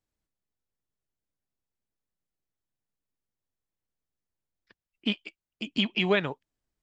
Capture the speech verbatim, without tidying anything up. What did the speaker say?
Y, y, y- y bueno,